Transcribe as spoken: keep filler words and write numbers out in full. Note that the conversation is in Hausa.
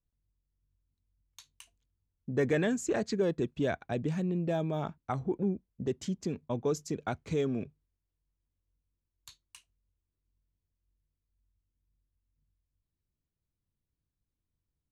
Daga nan sai a ci gaba da tafiya a bi hannun dama a hudu da titin Augustine Akemu.